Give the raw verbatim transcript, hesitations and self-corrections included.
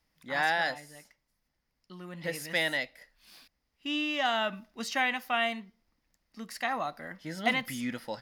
Yes. Oscar Isaac. Llewyn Davis. Hispanic. He um, was trying to find Luke Skywalker. He has the most beautiful